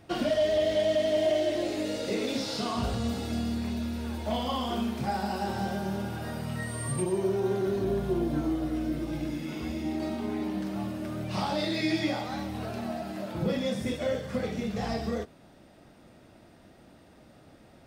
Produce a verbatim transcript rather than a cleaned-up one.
When you see earthquake in diverse